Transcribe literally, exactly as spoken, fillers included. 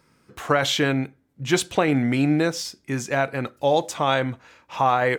Depression, just plain meanness is at an all-time high.